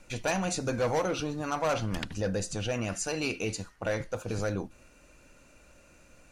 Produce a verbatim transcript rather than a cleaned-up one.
Считаем эти договоры жизненно важными для достижения целей этих проектов резолюций.